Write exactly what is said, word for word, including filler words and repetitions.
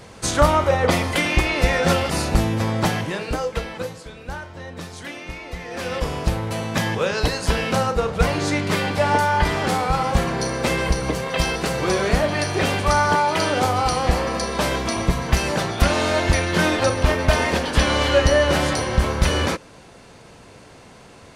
Strawberry fields, you know the place where nothing is real. Well, there's another place you can go where everything flows. Looking through the big bang tulips.